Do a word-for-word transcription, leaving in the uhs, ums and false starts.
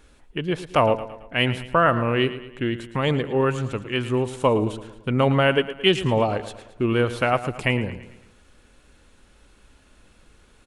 It is thought aims primarily to explain the origins of Israel's foes, the nomadic Ishmaelites who live south of Canaan.